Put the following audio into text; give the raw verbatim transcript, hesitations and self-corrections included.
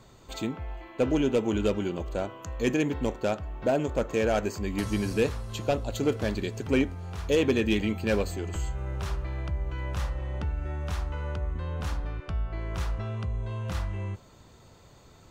için double-u double-u double-u nokta edremit nokta ben nokta t r adresine girdiğinizde çıkan açılır pencereye tıklayıp E-Belediye linkine basıyoruz.